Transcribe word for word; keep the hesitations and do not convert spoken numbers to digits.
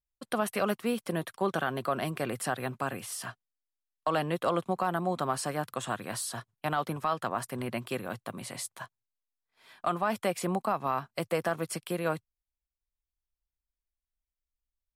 Toivottavasti olet viihtynyt Kultarannikon enkelit-sarjan parissa. Olen nyt ollut mukana muutamassa jatkosarjassa ja nautin valtavasti niiden kirjoittamisesta. On vaihteeksi mukavaa, ettei tarvitse kirjoittaa